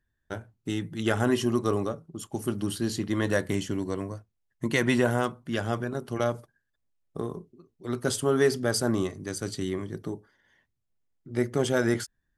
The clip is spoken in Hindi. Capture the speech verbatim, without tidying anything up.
कि यहाँ नहीं शुरू करूंगा, उसको फिर दूसरी सिटी में जाके ही शुरू करूंगा। क्योंकि अभी जहाँ यहाँ पे ना थोड़ा अ, मतलब कस्टमर बेस वैसा नहीं है जैसा चाहिए मुझे, तो देखता हूँ शायद एक